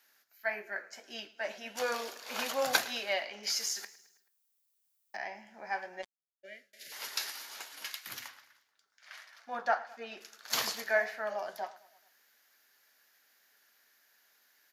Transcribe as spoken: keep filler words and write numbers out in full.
favourite to eat, but he will he will eat it. He's just okay. We're having this more duck feet because we go for a lot of duck.